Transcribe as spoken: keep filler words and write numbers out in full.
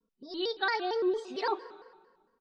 いい加減にしろ。